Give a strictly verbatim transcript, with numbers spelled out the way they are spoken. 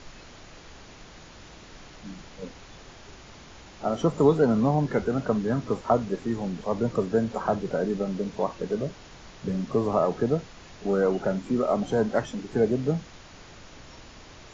انا شفت جزء منهم كان كان بينقذ حد فيهم، مش عارف بينقذ بنت حد تقريبا، بنت واحده كده بينقذها او كده، وكان في بقى مشاهد اكشن كتيره جدا.